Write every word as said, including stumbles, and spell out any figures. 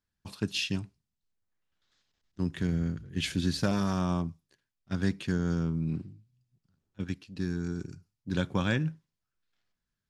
portrait de chien. Donc, euh, et je faisais ça avec, euh, avec de, de l'aquarelle.